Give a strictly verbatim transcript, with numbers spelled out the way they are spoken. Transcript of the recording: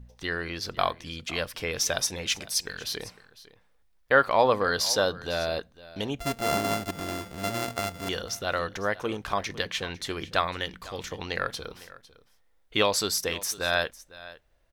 theories about the J F K assassination conspiracy. Eric Oliver has said that many people have ideas that are directly in contradiction to a dominant cultural narrative. He also states that